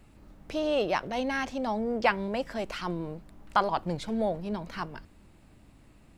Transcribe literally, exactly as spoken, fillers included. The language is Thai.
พี่อยากได้หน้าที่น้องยังไม่เคยทำตลอดหนึ่งชั่วโมงที่น้องทำอ่ะ